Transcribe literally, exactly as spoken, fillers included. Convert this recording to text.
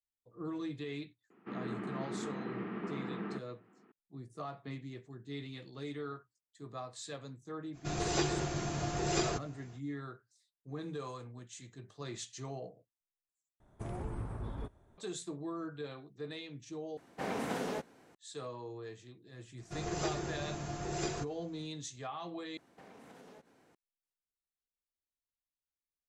early date. Uh, you can also date it, uh, we thought maybe if we're dating it later to about seven thirty B C, a hundred-year window in which you could place Joel. What does the word, uh, the name Joel? So as you as you think about that, Joel means Yahweh